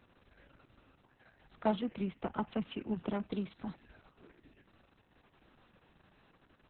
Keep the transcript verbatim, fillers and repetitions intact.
Скажи триста, отсоси ультра триста.